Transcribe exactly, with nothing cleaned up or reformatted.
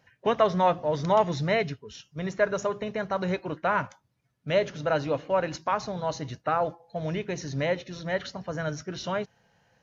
Quanto aos, no aos novos médicos, o Ministério da Saúde tem tentado recrutar médicos Brasil afora, eles passam o nosso edital, comunicam esses médicos, os médicos estão fazendo as inscrições